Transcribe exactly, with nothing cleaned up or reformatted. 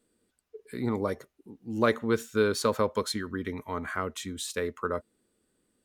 you know, like like with the self-help books you're reading on how to stay productive,